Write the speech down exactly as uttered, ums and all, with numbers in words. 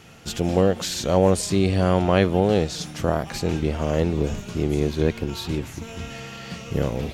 System works. I want to see how my voice tracks in behind with the music and see if we can, you know,